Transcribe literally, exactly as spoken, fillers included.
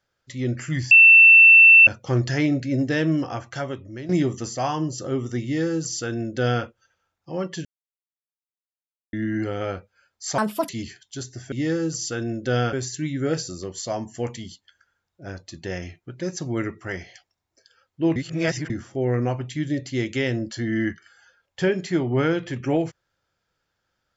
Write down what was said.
and truth uh, contained in them. I've covered many of the Psalms over the years, and uh, I want to do uh, Psalm forty, just the first years, and uh, first three verses of Psalm forty uh, today. But let's a word of prayer. Lord, we thank you for an opportunity again to turn to your word, to draw